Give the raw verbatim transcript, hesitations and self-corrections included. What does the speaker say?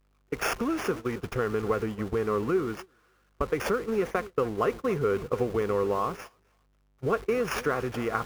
exclusively determine whether you win or lose, but they certainly affect the likelihood of a win or loss. What is strategy after